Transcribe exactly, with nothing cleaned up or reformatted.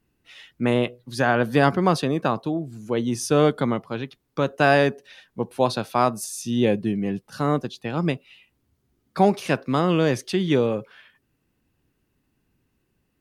Mais vous avez un peu mentionné tantôt, vous voyez ça comme un projet qui peut-être va pouvoir se faire d'ici euh, deux mille trente, et cetera. Mais concrètement, là, est-ce qu'il y a